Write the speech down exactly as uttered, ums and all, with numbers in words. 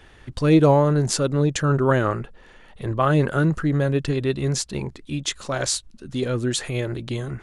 He played on and suddenly turned around, and by an unpremeditated instinct each clasped the other's hand again.